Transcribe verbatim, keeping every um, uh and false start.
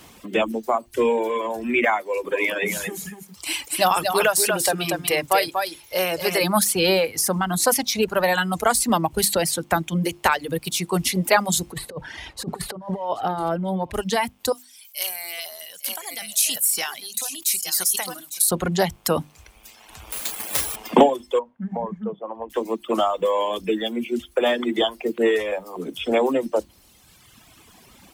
Abbiamo fatto un miracolo praticamente. No, no, quello, quello assolutamente. assolutamente. Poi, poi eh, eh, vedremo se, insomma, non so se ci riproverà l'anno prossimo, ma questo è soltanto un dettaglio, perché ci concentriamo su questo, su questo nuovo, uh, nuovo progetto. Eh, che parla di amicizia. I tuoi amici ti sostengono in questo progetto? Molto, molto. Sono molto fortunato. Ho degli amici splendidi, anche se ce n'è uno in particolare